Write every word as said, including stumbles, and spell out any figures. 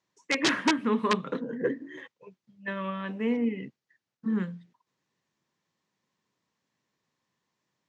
してからの沖縄でうん。